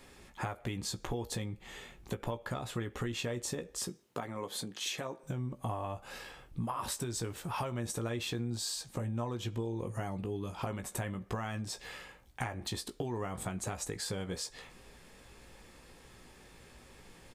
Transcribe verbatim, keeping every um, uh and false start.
have been supporting the podcast. Really appreciate it. Bang & Olufsen Cheltenham are masters of home installations, very knowledgeable around all the home entertainment brands, and just all around fantastic service.